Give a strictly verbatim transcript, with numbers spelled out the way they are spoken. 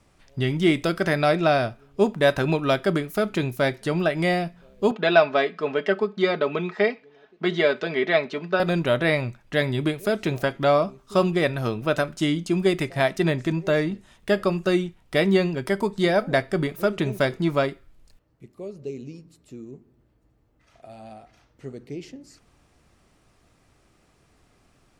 Những gì tôi có thể nói là Úc đã thử một loạt các biện pháp trừng phạt chống lại Nga. Úc đã làm vậy cùng với các quốc gia đồng minh khác. Bây giờ tôi nghĩ rằng chúng ta nên rõ ràng rằng những biện pháp trừng phạt đó không gây ảnh hưởng và thậm chí chúng gây thiệt hại cho nền kinh tế. Các công ty, cá nhân ở các quốc gia áp đặt các biện pháp trừng phạt như vậy.